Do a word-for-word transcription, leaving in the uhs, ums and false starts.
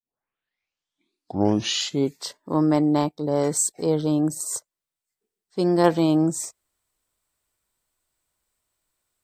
Oh shit. Woman necklace, earrings, finger rings.